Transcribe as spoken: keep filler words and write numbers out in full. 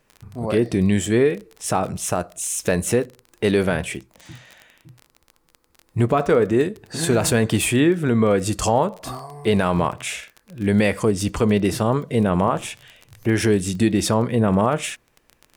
Ouais. OK, tu nous joues ça, ça vingt-sept et le vingt-huit. Nous pas tarder, sur la semaine qui suit, le mardi trente, oh. et un match. Le mercredi premier décembre, et un match. Le jeudi deux décembre, et un match.